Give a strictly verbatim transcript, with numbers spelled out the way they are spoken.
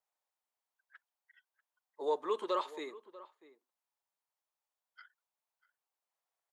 هو بلوتو ده راح فين؟